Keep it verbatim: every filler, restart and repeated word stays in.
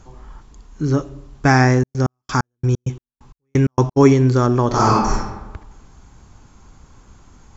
the, by the academy. We now go in the loadout.